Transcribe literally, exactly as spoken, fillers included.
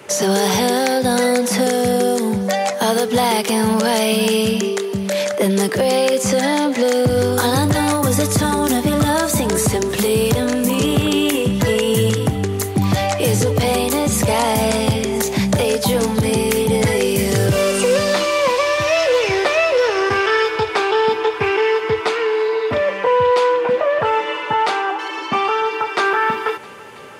So I held on to all the black and white, then the gray turned blue. All I know was the tone of your love sings simply to me. Is the painted skies, they drew me to you.